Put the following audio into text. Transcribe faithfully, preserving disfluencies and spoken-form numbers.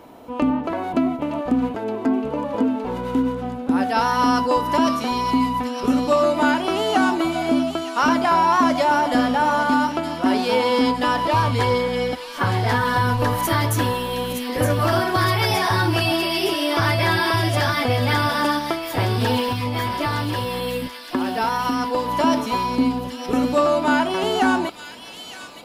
Ada goftati urgo Mariami ada jalala ayena dale ada goftati urgo Mariami ada jalala ayena dale ada goftati urgo